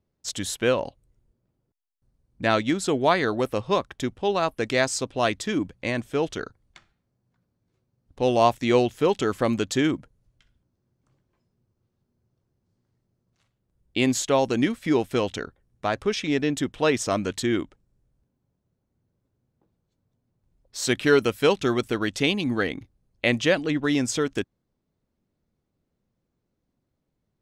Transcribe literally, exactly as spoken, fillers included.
to spill. Now use a wire with a hook to pull out the gas supply tube and filter. Pull off the old filter from the tube. Install the new fuel filter by pushing it into place on the tube. Secure the filter with the retaining ring and gently reinsert the